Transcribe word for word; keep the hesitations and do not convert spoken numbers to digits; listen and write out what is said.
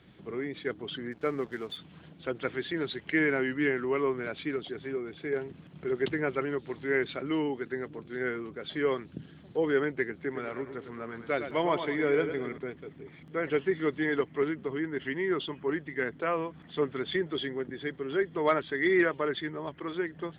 provincia, posibilitando que los santafesinos se queden a vivir en el lugar donde nacieron si así lo desean, pero que tengan también oportunidades de salud, que tengan oportunidades de educación. Obviamente que el tema de la ruta es fundamental. Vamos a seguir adelante con el plan estratégico. El plan estratégico tiene los proyectos bien definidos, son políticas de Estado, son trescientos cincuenta y seis proyectos, van a seguir apareciendo más proyectos.